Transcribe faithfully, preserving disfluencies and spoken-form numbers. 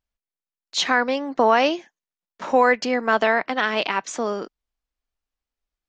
Charming boy? Poor dear mother and I absolute.